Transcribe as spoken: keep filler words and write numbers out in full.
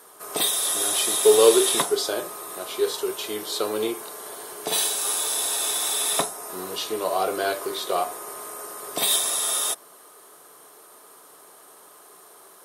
Now she's below the two percent. Now she has to achieve so many, and the machine will automatically stop.